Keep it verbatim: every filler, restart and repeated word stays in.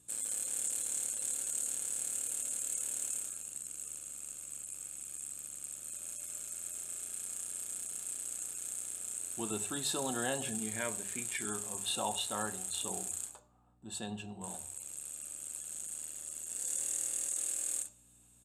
With a three-cylinder engine, you have the feature of self-starting, so this engine will